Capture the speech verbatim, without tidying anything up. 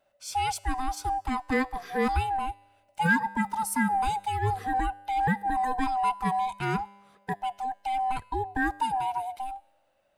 शीश प्रदर्शन करताक हालहि में त्यागपत्र से न केवल हमर टीमक मनोबल में कमी आयल, अपितु टीम में ओ बाते नहीं रह गेल।